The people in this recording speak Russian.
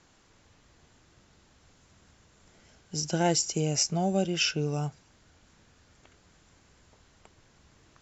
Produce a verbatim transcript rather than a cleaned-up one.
здрасьте я снова решила